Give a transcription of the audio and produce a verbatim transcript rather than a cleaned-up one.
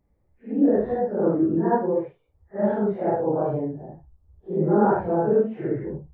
Filipek często robił im na złość, gasząc światło w łazience. Kiedy mama chciała zrobić siusiu,